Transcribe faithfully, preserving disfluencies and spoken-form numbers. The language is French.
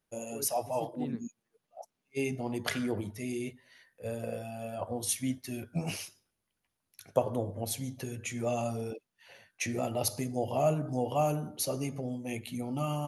Euh, ça va rouler dans les priorités. Euh, ensuite, euh, pardon, ensuite tu as, euh, tu as l'aspect moral. Moral, ça dépend, mec. Il y en a,